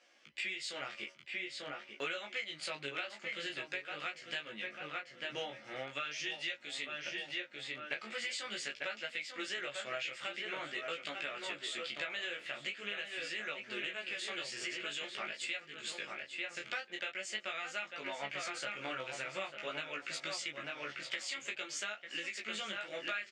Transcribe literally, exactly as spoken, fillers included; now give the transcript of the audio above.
Puis ils sont largués, puis ils sont largués. On le remplit d'une sorte de pâte composée de perchlorate d'ammonium. Bon, on va juste dire que c'est une juste dire que c'est une... La composition de cette pâte la fait exploser lorsqu'on la chauffe rapidement à des hautes températures, ce qui permet de faire décoller la fusée lors de l'évacuation de ces explosions par la tuyère des boosters. Cette pâte n'est pas placée par hasard comme en remplissant simplement le réservoir pour en avoir le plus possible. Car si on fait comme ça, les explosions ne pourront pas être